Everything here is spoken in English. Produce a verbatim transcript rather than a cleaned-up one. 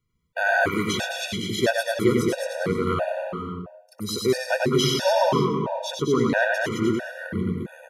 Supporting